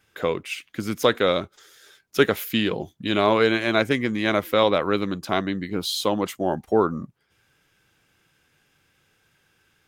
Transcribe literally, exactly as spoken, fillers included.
coach, because it's like a it's like a feel, you know. And and I think in the N F L that rhythm and timing becomes so much more important.